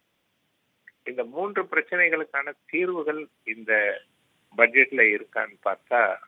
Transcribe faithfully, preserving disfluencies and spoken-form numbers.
இந்த மூன்று பிரச்சனைகளுக்கான தீர்வுகள் இந்த பட்ஜெட்ல இருக்கான்னு பார்த்தா